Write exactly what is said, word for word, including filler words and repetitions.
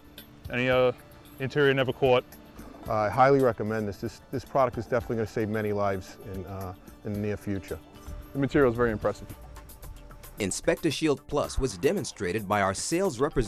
Any uh, interior never caught? Uh, I highly recommend this. This, this product is definitely going to save many lives in, uh, in the near future. The material is very impressive. Inspector Shield Plus was demonstrated by our sales representative